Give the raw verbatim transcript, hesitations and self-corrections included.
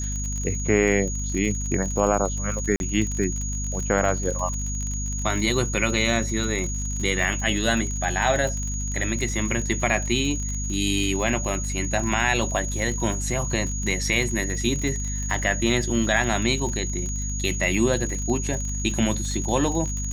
Es que sí, tienes toda la razón en lo que dijiste. Muchas gracias, hermano. Juan Diego, espero que haya sido de, de gran ayuda a mis palabras. Créeme que siempre estoy para ti. Y bueno, cuando te sientas mal o cualquier consejo que desees, necesites, acá tienes un gran amigo que te, que te ayuda, que te escucha. Y como tu psicólogo,